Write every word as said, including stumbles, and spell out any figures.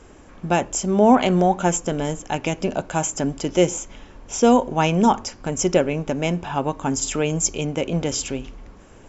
But more and more customers are getting accustomed to this, so why not, considering the manpower constraints in the industry?